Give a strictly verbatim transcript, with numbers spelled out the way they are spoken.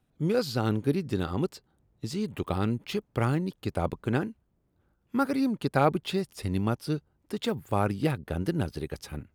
مےٚ ٲس زانٛکٲری دنہٕ آمٕژ ز یہ دکان چھ پرٛانہ کتابہٕ کٕنان مگر یم کتابہٕ چھےٚ ژھیٚنمژ تہٕ چھےٚ واریاہ گندٕ نظرِ گژھان۔